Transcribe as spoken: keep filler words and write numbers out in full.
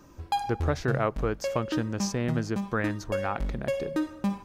The pressure outputs function the same as if branes were not connected.